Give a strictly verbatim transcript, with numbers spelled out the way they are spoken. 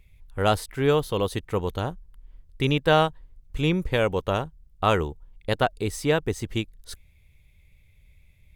ৰাষ্ট্ৰীয় চলচ্চিত্ৰ বঁটা, তিনিটা ফিল্মফেয়াৰ বঁটা আৰু এটা এছিয়া পেচিফিক স্ক্ৰীণ এৱাৰ্ড লাভ কৰে।